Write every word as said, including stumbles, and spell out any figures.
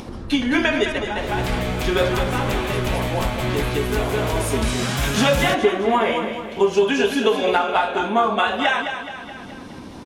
qui lui-même n'était pas capable. Je vais faire ça pour moi. Je viens de loin. Aujourd'hui, je suis dans mon appartement maniaque.